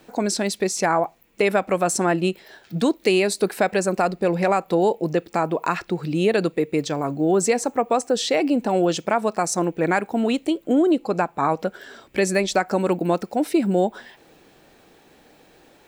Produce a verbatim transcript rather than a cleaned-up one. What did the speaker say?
A comissão especial teve a aprovação ali do texto que foi apresentado pelo relator, o deputado Arthur Lira, do P P de Alagoas, e essa proposta chega então hoje para votação no plenário como item único da pauta. O presidente da Câmara, Hugo Mota, confirmou